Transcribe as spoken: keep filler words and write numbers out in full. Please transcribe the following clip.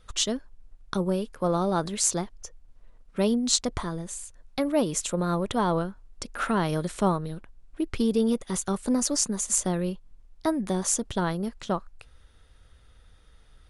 Yaksha, awake while all others slept, ranged the palace and raised from hour to hour the cry of the farmyard, repeating it as often as was necessary, and thus applying a clock.